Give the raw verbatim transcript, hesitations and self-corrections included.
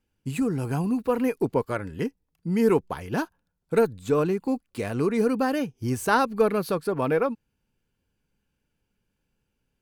यो लगाउनुपर्ने उपकरणले मेरो पाइला र जलेको क्यालोरीहरूबारे हिसाब गर्न सक्छ भनेर